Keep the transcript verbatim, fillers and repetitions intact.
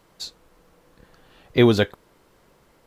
It was a